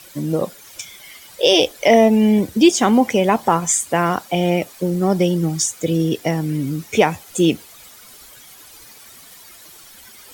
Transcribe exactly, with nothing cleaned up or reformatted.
E ehm, diciamo che la pasta è uno dei nostri ehm, piatti